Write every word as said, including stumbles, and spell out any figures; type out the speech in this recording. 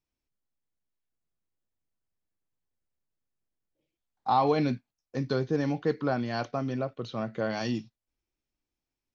Ah, bueno, entonces tenemos que planear también las personas que van a ir.